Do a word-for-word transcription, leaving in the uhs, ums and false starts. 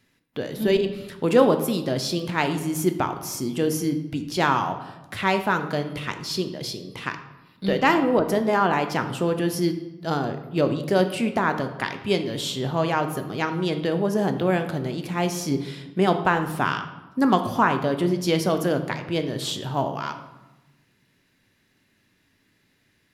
对，所以我觉得我自己的心态一直是保持就是比较开放跟弹性的心态。对，但如果真的要来讲说就是呃有一个巨大的改变的时候要怎么样面对，或是很多人可能一开始没有办法那么快的就是接受这个改变的时候啊，